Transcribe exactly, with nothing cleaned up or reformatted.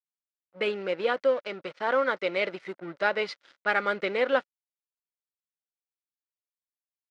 De inmediato empezaron a tener dificultades para mantener la